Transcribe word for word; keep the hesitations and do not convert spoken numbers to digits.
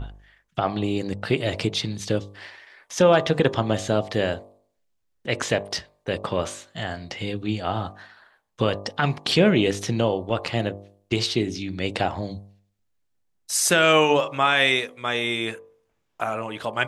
family in the uh, kitchen and stuff. So I took it upon myself to accept the course, and here we are. But I'm curious to know what kind of dishes you make at home. So my my I don't know what you call it, my